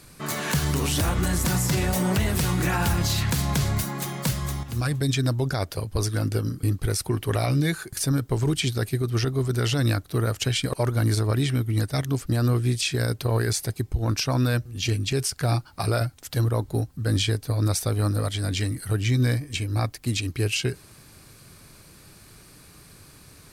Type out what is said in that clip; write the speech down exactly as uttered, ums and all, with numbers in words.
Bo żadne z nas nie umie w nią grać. Maj będzie na bogato pod względem imprez kulturalnych. Chcemy powrócić do takiego dużego wydarzenia, które wcześniej organizowaliśmy w gminie Tarnów. Mianowicie to jest taki połączony Dzień Dziecka, ale w tym roku będzie to nastawione bardziej na Dzień Rodziny, Dzień Matki, Dzień Pieczy.